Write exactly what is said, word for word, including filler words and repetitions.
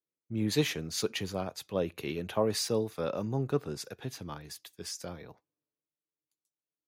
Musicians such as Art Blakey and Horace Silver among others epitomised the style.